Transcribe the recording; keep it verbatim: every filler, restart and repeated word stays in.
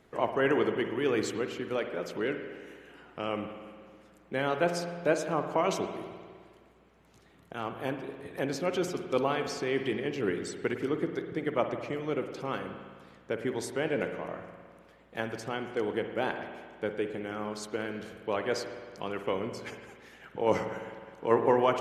operator with a big relay switch, you'd be like, that's weird. Um, now, that's, that's how cars will be. Um, and, and it's not just the, the lives saved in injuries, but if you look at the, think about the cumulative time that people spend in a car and the time that they will get back, that they can now spend, well, I guess, on their phones or, or, or watch